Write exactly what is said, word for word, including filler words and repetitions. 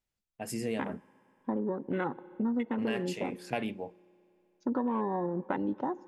Así se llaman. Har- Haribo, no, no soy tan Con H, pequeñita. Haribo. Son como panditas.